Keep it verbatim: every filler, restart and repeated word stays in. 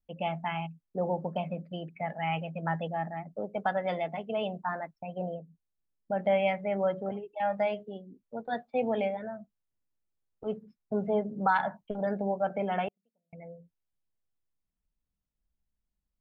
ये कैसा है, लोगों को कैसे ट्रीट कर रहा है, कैसे बातें कर रहा है, तो इससे पता चल जाता है कि भाई इंसान अच्छा है कि नहीं है। बट ऐसे वर्चुअली क्या होता है कि वो तो अच्छा ही बोलेगा ना, कोई तुमसे बात तुरंत वो करते लड़ाई करने लगे।